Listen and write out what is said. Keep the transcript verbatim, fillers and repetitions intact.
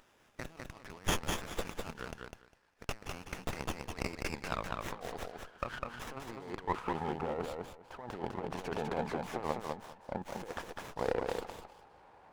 Given the population of fifteen hundred, the county contains only eighteen thousand households. Of those, seventy-eight were free Negroes, twenty registered indentured servants, and six slaves.